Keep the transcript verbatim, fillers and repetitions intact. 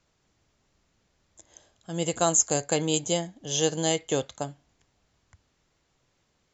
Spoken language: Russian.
американская комедия жирная тетка